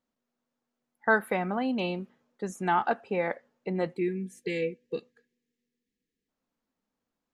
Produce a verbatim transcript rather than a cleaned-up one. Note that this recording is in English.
Her family name does not appear in the Domesday Book.